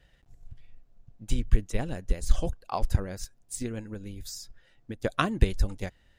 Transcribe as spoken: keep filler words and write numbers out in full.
Die Predella des Hochaltares zieren Reliefs mit der Anbetung der